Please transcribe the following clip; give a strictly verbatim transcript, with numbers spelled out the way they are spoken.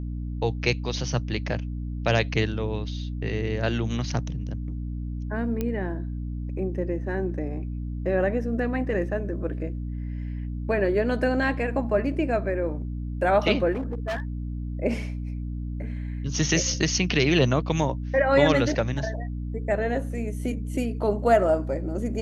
o qué cosas aplicar para que los eh, alumnos aprendan, ¿no? Ah, mira, interesante. De verdad que es un tema interesante porque, bueno, yo no tengo nada que ver con política, pero trabajo en Sí, política. entonces es, es increíble, ¿no? Cómo, Pero cómo los obviamente caminos. mi carrera sí, sí, sí concuerdan, pues, ¿no? Sí